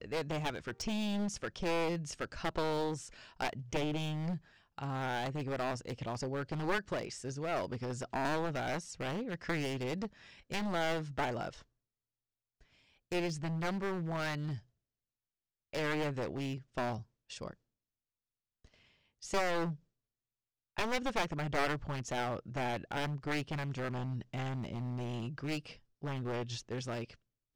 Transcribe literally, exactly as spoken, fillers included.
they, they have it for teens, for kids, for couples, uh, dating. Uh, I think it would also it could also work in the workplace as well, because all of us, right, are created in love by love. It is the number one area that we fall short. So I love the fact that my daughter points out that I'm Greek and I'm German, and in the Greek language, there's like